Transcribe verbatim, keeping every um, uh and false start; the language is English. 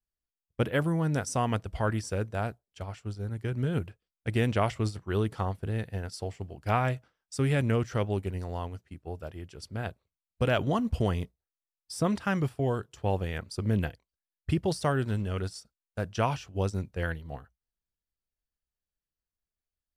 But everyone that saw him at the party said that Josh was in a good mood. Again, Josh was really confident and a sociable guy, so he had no trouble getting along with people that he had just met. But at one point, sometime before twelve a.m., so midnight, people started to notice that Josh wasn't there anymore.